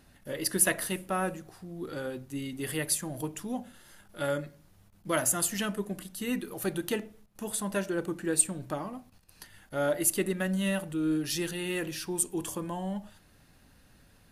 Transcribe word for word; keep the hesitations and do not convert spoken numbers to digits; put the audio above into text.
Euh, est-ce que ça ne crée pas du coup euh, des, des réactions en retour? euh, Voilà, c'est un sujet un peu compliqué. De, en fait, de quel pourcentage de la population on parle? euh, Est-ce qu'il y a des manières de gérer les choses autrement?